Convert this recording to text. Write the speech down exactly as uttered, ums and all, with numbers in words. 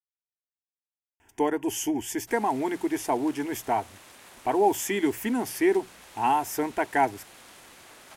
Vitória do Sul, Sistema Único de Saúde no Estado. Para o auxílio financeiro à Santa Casa.